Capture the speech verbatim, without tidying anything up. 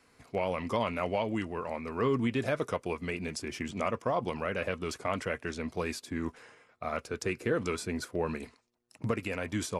while I'm gone. Now, while we were on the road, we did have a couple of maintenance issues. Not a problem, right? I have those contractors in place to uh, to take care of those things for me. But again, I do